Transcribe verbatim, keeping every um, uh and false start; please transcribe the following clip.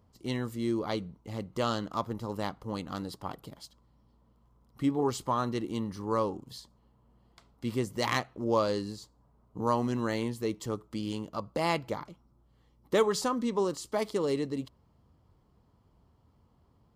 interview I had done up until that point on this podcast. People responded in droves because that was Roman Reigns they took being a bad guy. There were some people that speculated that he